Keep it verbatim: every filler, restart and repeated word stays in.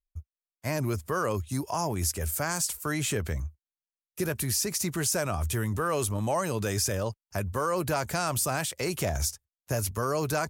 And with Burrow, you always get fast, free shipping. Get up to sixty percent off during Burrow's Memorial Day sale at burrow.com slash ACAST. That's burrow.com